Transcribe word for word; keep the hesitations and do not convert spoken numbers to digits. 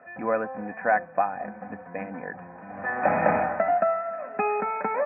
You are listening to track five, The Spaniard.